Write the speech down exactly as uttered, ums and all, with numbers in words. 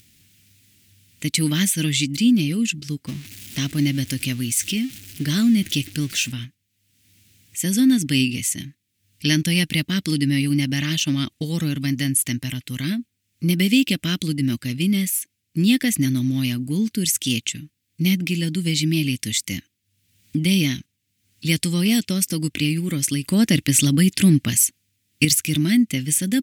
Tačiau vasaros žydrynė jau išbluko, tapo nebe tokia vaiski, gal net kiek pilkšva. Sezonas baigėsi. Lentoje prie paplūdimio jau neberašoma oro ir vandens temperatūra, nebeveikia paplūdimio kavinės, niekas nenuomoja gultų ir skėčių, netgi ledų vežimėliai tušti. Deja, Lietuvoje atostogų prie jūros laikotarpis labai trumpas ir Skirmantė visada